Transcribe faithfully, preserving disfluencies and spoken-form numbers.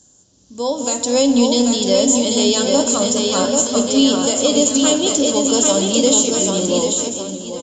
Both veteran union leaders and their younger counterparts agree that it is timely to focus on leadership renewal.